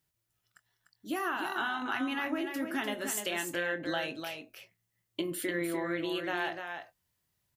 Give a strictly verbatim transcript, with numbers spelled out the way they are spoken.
Yeah, um, I mean, I went I mean, through I went kind through of the standard, standard, like, like inferiority, inferiority that, that